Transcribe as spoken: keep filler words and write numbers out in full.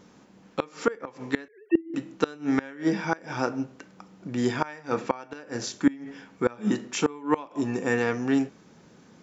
Afraid of getting bitten, Mary hid behind her father and screamed while he threw rocks in an attempt